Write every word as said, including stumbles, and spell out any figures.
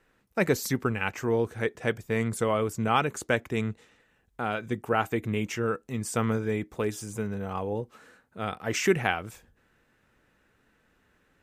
like a supernatural type of thing. So I was not expecting uh, the graphic nature in some of the places in the novel. Uh, I should have.